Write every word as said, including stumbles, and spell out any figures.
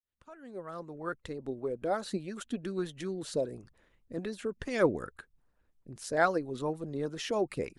puttering around the work table where Darcy used to do his jewel setting and his repair work, and Sally was over near the showcase.